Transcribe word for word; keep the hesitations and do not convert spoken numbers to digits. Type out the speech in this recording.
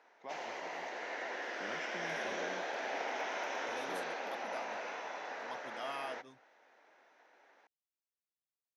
Claro que vai fazer. Eu acho que não É, faria. além disso, tem que tomar cuidado, né, tomar cuidado.